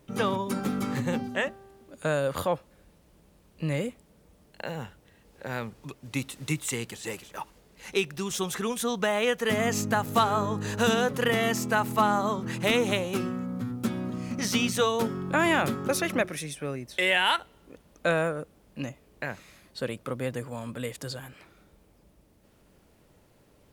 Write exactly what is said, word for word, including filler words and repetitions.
No. uh, goh. Nee. Ah, uh, dit, dit zeker, zeker, ja. Ik doe soms groensel bij het restafval, het restafval, hey, hey. Ziezo. Ah ja, dat zegt mij precies wel iets. Ja? Uh, nee. Ah. Sorry, ik probeerde gewoon beleefd te zijn.